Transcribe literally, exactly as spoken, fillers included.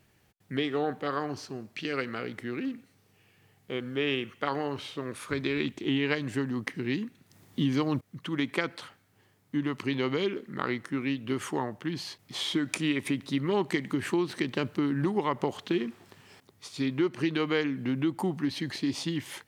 Mes grands-parents sont Pierre et Marie Curie. Mes parents sont Frédéric et Irène Joliot-Curie. Ils ont tous les quatre eu le prix Nobel, Marie Curie deux fois en plus, ce qui est effectivement quelque chose qui est un peu lourd à porter. Ces deux prix Nobel de deux couples successifs